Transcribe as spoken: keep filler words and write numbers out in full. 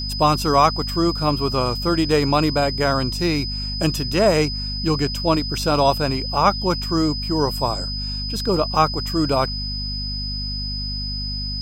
Sponsor AquaTrue comes with a thirty-day money-back guarantee, and today you'll get twenty percent off any AquaTrue purifier. Just go to aqua true dot com.